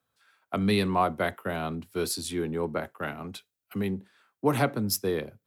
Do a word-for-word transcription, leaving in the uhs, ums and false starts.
a me and my background versus you and your background. I mean, what happens there?